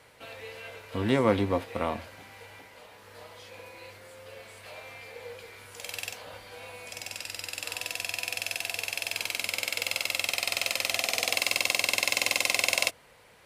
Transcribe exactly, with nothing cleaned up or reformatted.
Влево, либо вправо.